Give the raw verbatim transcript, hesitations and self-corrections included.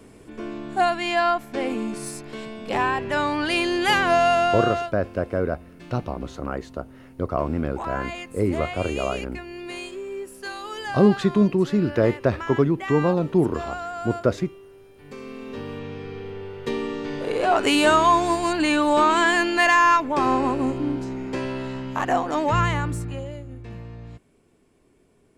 Porras päättää käydä tapaamassa naista, joka on nimeltään Eila Karjalainen. Aluksi tuntuu siltä, että koko juttu on vallan turha, mutta sitten... You're the only one that I want. I don't know why I'm scared.